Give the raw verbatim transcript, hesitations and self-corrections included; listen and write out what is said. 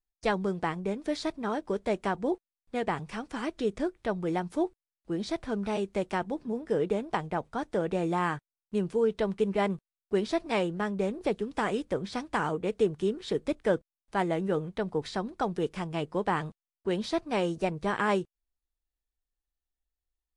Chào mừng bạn đến với sách nói của tê ca Book, nơi bạn khám phá tri thức trong mười lăm phút. Quyển sách hôm nay tê ca Book muốn gửi đến bạn đọc có tựa đề là Niềm vui trong kinh doanh. Quyển sách này mang đến cho chúng ta ý tưởng sáng tạo để tìm kiếm sự tích cực và lợi nhuận trong cuộc sống công việc hàng ngày của bạn. Quyển sách này dành cho ai?